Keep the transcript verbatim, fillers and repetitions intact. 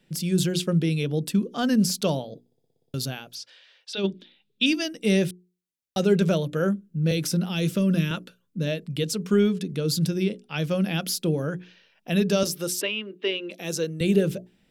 users from being able to uninstall those apps. So even if other developer makes an iPhone app that gets approved, it goes into the iPhone App Store, and it does the same thing as a native